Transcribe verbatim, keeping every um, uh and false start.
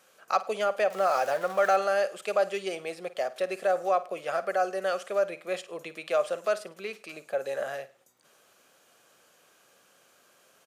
आपको यहाँ पे अपना आधार नंबर डालना है। उसके बाद जो ये इमेज में कैप्चा दिख रहा है वो आपको यहाँ पे डाल देना है। उसके बाद रिक्वेस्ट ओटीपी के ऑप्शन पर सिंपली क्लिक कर देना है।